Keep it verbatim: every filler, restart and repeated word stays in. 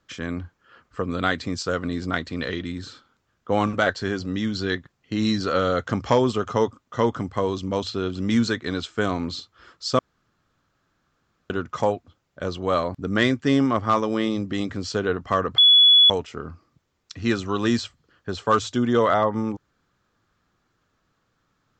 from the nineteen seventies, nineteen eighties. Going back to his music, he's uh, composed or co- co-composed most of his music in his films. Some considered cult as well. The main theme of Halloween being considered a part of culture. He has released his first studio album